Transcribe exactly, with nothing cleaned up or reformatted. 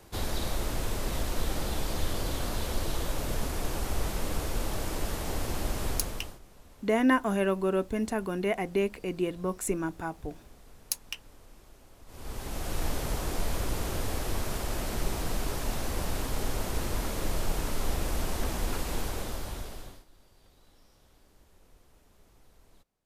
Diana ohero goro pentagonde adek e dier boksi ma papo.